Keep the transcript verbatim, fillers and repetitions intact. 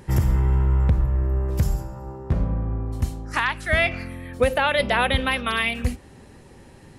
Hat trick, without a doubt in my mind.